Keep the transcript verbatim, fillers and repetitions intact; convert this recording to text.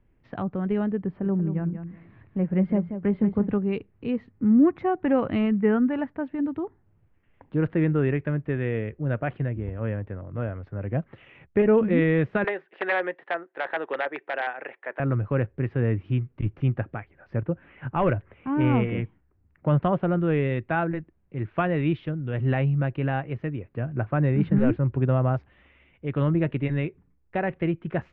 automáticamente te sale un millón. La diferencia de precio encuentro que es mucha, pero eh, ¿de dónde la estás viendo tú? Yo lo estoy viendo directamente de una página que obviamente no, no voy a mencionar acá, pero uh-huh. eh, sales, generalmente están trabajando con A P Is para rescatar los mejores precios de di- distintas páginas, ¿cierto? Ahora, ah, eh, okay. cuando estamos hablando de tablet, el Fan Edition no es la misma que la S diez, ¿ya? La Fan Edition uh-huh. es la versión un poquito más, más económica que tiene características